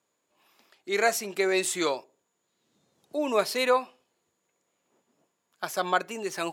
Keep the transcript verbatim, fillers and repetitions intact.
Y Racing que venció uno a cero a San Martín de San Juan.